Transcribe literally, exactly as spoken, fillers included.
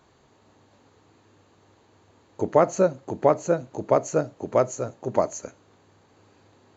купаться купаться купаться купаться купаться